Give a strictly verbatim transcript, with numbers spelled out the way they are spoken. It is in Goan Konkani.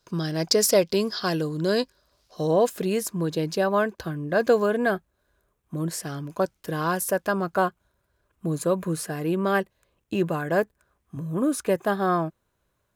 तापमानाचें सॅटिंग हालोवनय हो फ्रीज म्हजें जेवण थंड दवरना म्हूण सामको त्रास जाता म्हाका. म्हजो भुसारी माल इबाडत म्हूण हुसकेतां हांव.